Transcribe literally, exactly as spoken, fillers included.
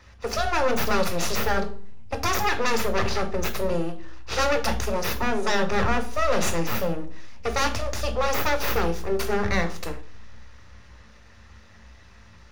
A few moments later she said, "It does not matter what happens to me, how ridiculous or vulgar or foolish I seem, if I can keep myself safe until after."